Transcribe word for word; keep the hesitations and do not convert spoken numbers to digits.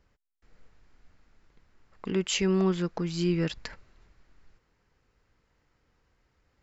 включи музыку зиверт